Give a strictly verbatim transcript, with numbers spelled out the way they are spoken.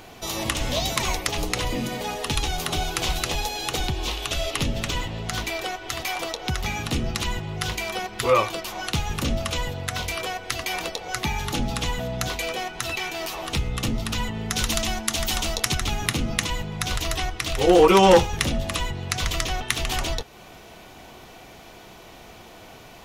뭐야? 오, 어려워.